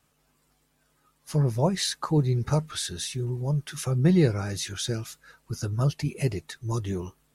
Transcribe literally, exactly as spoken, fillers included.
For voice coding purposes, you will want to familiarize yourself with the Multi-Edit module.